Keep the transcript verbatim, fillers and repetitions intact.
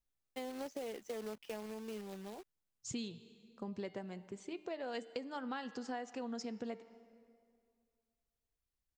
Uno se, se bloquea a uno mismo, ¿no? Sí, completamente, sí, pero es, es normal, tú sabes que uno siempre le